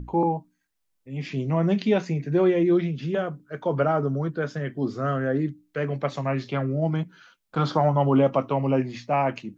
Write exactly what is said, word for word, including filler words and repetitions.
ficou, enfim, não é nem que assim, entendeu? E aí hoje em dia é cobrado muito essa inclusão, e aí pega um personagem que é um homem, transforma numa mulher para ter uma mulher de destaque,